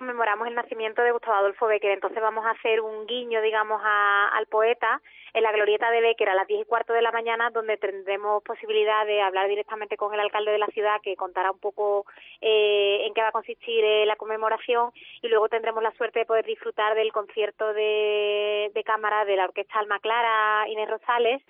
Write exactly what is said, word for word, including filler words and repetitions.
conmemoramos el nacimiento de Gustavo Adolfo Bécquer, entonces vamos a hacer un guiño, digamos, a, al poeta en la glorieta de Bécquer a las diez y cuarto de la mañana, donde tendremos posibilidad de hablar directamente con el alcalde de la ciudad, que contará un poco eh, en qué va a consistir eh, la conmemoración, y luego tendremos la suerte de poder disfrutar del concierto de, de cámara de la Orquesta Alma Clara Inés Rosales,